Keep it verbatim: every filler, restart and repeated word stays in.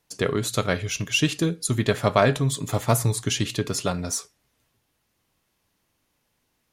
der österreichischen Geschichte sowie der Verwaltungs- und Verfassungsgeschichte des Landes.